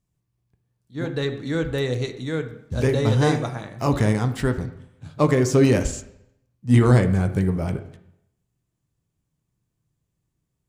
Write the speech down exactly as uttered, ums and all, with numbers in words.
You're a day. You're a day ahead. You're a day, day behind. a day behind. Okay, I'm tripping. Okay, so yes, you're right. Now I think about it.